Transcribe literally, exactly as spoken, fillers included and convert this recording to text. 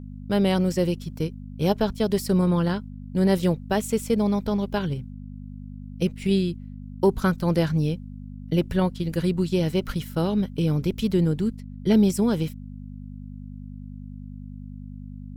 Ma mère nous avait quittés et à partir de ce moment-là, nous n'avions pas cessé d'en entendre parler. Et puis, au printemps dernier, les plans qu'il gribouillait avaient pris forme et en dépit de nos doutes, la maison avait